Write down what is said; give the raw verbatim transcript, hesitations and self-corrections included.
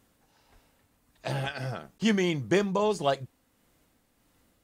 You mean bimbos like